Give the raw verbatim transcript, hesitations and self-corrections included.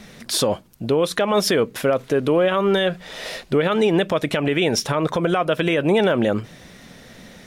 Så, då ska man se upp för att då är han, då är han inne på att det kan bli vinst. Han kommer ladda för ledningen nämligen.